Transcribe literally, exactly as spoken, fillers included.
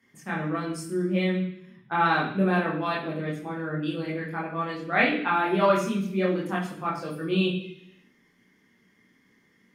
This kind of runs through him. Uh, no matter what, whether it's Marner or Nylander kind of on his right, uh, he always seems to be able to touch the puck. So for me,